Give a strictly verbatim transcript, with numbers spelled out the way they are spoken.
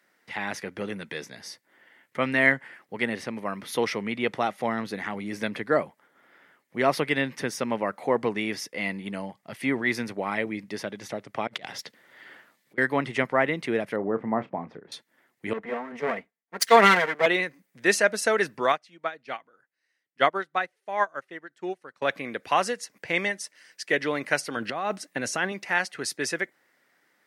task of building the business. From there, we'll get into some of our social media platforms and how we use them to grow. We also get into some of our core beliefs and, you know, a few reasons why we decided to start the podcast. We're going to jump right into it after a word from our sponsors. We hope you all enjoy. What's going on, everybody? This episode is brought to you by Jobber. Jobber is by far our favorite tool for collecting deposits, payments, scheduling customer jobs, and assigning tasks to a specific